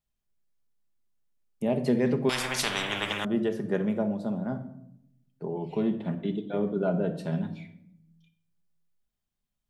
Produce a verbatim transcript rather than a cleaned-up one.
यार जगह तो कोई सी भी चलेगी, लेकिन अभी जैसे गर्मी का मौसम है ना, तो कोई ठंडी जगह हो तो ज्यादा अच्छा है ना।